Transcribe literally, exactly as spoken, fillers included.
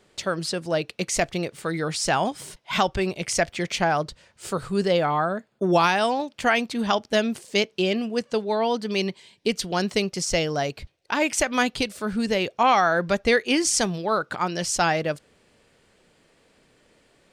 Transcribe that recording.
terms of like accepting it for yourself, helping accept your child for who they are while trying to help them fit in with the world. I mean, it's one thing to say like, I accept my kid for who they are, but there is some work on the side of